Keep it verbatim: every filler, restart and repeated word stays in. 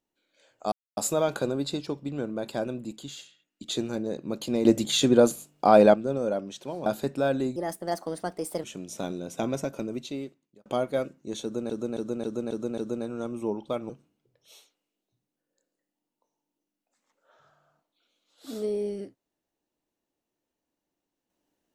Aslında ben kanaviçeyi çok bilmiyorum. Ben kendim dikiş için hani makineyle dikişi biraz ailemden öğrenmiştim ama kıyafetlerle ilgili aslında biraz konuşmak da isterim şimdi seninle. Sen mesela kanaviçeyi yaparken yaşadığın, yaşadığın, yaşadığın, yaşadığın, yaşadığın, yaşadığın en önemli zorluklar ne? Ee,